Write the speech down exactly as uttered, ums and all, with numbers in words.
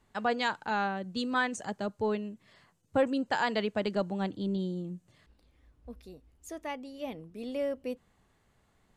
banyak uh, demands ataupun permintaan daripada gabungan ini. Okey, so tadi kan bila P